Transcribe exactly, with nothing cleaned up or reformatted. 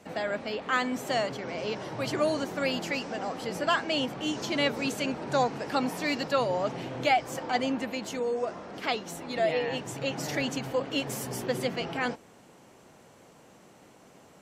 Therapy and surgery, which are all the three treatment options. So that means each and every single dog that comes through the door gets an individual case. You know, yeah. it's it's treated for its specific cancer.